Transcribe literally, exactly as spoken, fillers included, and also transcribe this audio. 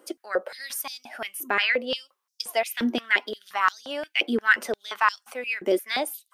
or person who inspired you? Is there something that you value that you want to live out through your business?